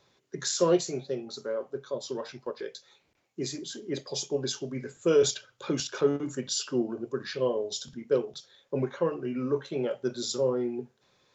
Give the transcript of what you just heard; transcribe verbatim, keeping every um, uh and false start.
exciting things about the Castle Rushen project is it's, it's possible this will be the first post-COVID school in the British Isles to be built. And we're currently looking at the design